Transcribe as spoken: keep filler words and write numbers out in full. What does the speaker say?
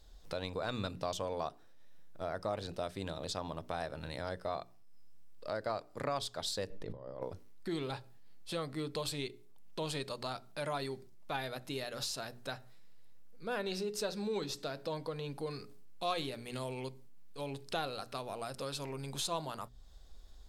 tai niin kuin M M-tasolla karsinta ja finaali samana päivänä, niin aika, aika raskas setti voi olla. Kyllä, se on kyllä tosi, tosi tota raju päivä tiedossa, että mä en itse asiassa muista, että onko niin kuin aiemmin ollut, ollut tällä tavalla, että olisi ollut niin kuin samana.